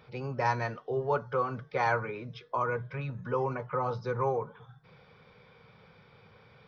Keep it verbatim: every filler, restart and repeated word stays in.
than an overturned carriage or a tree blown across the road.